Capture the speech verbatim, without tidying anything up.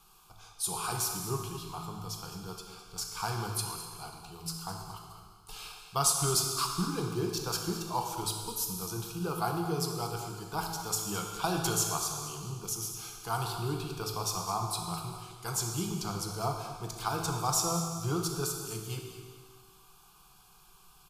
so heiß wie möglich machen. Das verhindert, dass Keime zurückbleiben, die uns krank machen können. Was fürs Spülen gilt, das gilt auch fürs Putzen. Da sind viele Reiniger sogar dafür gedacht, dass wir kaltes Wasser nehmen. Das ist gar nicht nötig, das Wasser warm zu machen. Ganz im Gegenteil sogar, mit kaltem Wasser wird das Ergebnis